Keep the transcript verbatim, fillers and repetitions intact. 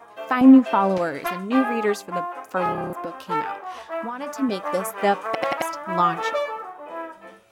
find new followers and new readers for the for when the book came out. Wanted to make this the best launch